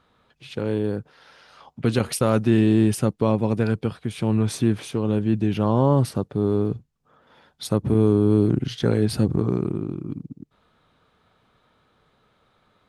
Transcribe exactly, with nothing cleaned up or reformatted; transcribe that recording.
Je dirais, euh, on peut dire que ça a des, ça peut avoir des répercussions nocives sur la vie des gens. Ça peut, ça peut, je dirais, ça peut